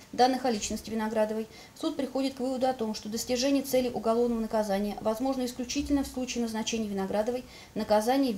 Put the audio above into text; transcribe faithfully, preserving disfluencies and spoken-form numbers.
данных о личности Виноградовой, суд приходит к выводу о том, что достижение цели уголовного наказания возможно исключительно в случае назначения Виноградовой наказания